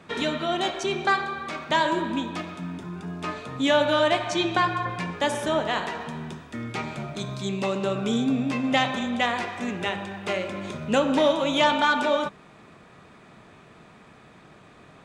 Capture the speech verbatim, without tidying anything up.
汚れちまった海、汚れちまった空、生き物みんないなくなって野も山も